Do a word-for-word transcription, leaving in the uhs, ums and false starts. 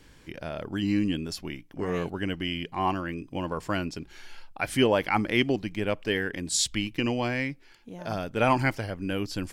uh, reunion this week where right. we're going to be honoring one of our friends. And I feel like I'm able to get up there and speak in a way yeah. uh, that I don't have to have notes in